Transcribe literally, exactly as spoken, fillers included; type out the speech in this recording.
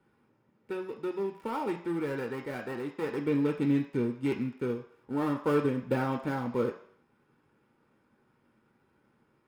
the the little trolley through there that they got there. They said they've been looking into getting to run further in downtown, but